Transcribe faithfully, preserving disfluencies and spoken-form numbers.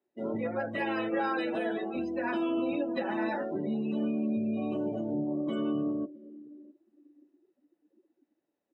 If I die right, well, at least I will die free.